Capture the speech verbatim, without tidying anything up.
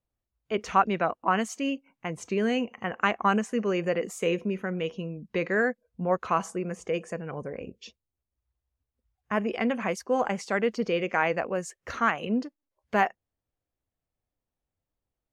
it taught me about honesty and stealing. And I honestly believe that it saved me from making bigger, more costly mistakes at an older age. At the end of high school, I started to date a guy that was kind, but